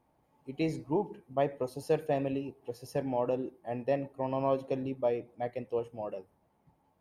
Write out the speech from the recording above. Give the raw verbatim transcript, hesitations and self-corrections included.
It is grouped by processor family, processor model, and then chronologically by Macintosh model.